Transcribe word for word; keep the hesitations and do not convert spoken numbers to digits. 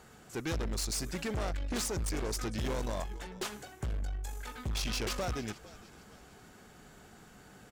stebėdami susitikimą iš San Siro stadiono šį šeštadienį.